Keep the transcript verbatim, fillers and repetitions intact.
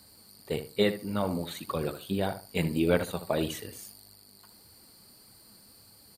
de etnomusicología en diversos países.